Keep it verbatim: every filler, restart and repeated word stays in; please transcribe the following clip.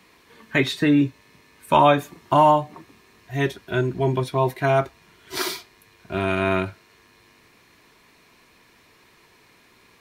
H T five R head and one by twelve cab. Uh,